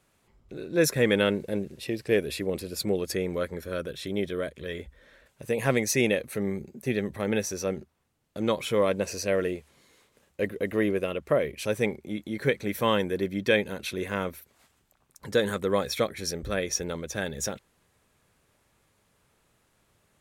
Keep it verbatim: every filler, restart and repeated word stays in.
Liz came in and, and she was clear that she wanted a smaller team working for her that she knew directly. I think having seen it from two different prime ministers, I'm I'm not sure I'd necessarily ag- agree with that approach. I think you, you quickly find that if you don't actually have don't have the right structures in place in number ten, it's actually